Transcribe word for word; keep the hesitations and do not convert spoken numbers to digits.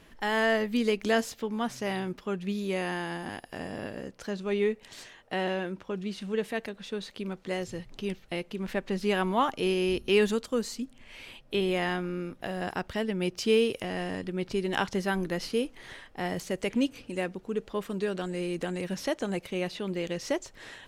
Euh, oui, les glaces, pour moi, c'est un produit euh, euh, très joyeux. Euh, un produit, je voulais faire quelque chose qui me plaise, qui, euh, qui me fait plaisir à moi et, et aux autres aussi. Et euh, euh, après, le métier, euh, le métier d'un artisan glacier, euh, c'est technique. Il y a beaucoup de profondeur dans les, dans les recettes, dans la création des recettes.